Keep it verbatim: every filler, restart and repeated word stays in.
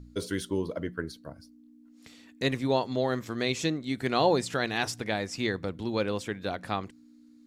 those three schools, I'd be pretty surprised. And if you want more information, you can always try and ask the guys here, but blue white illustrated dot com